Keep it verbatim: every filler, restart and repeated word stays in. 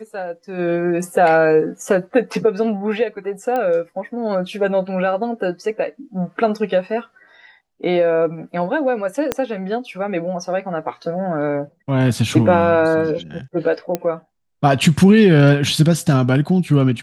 Ça te, ça, ça, t'as pas besoin de bouger à côté de ça. Euh, franchement, tu vas dans ton jardin, tu sais que t'as plein de trucs à faire. Et, euh, et en vrai, ouais, moi ça, ça j'aime bien, tu vois. Mais bon, c'est vrai qu'en appartement, euh, ouais, c'est chaud. C'est pas, hein, c'est... je peux pas trop quoi. Bah, tu pourrais, euh, je sais pas si t'as un balcon, tu vois, mais tu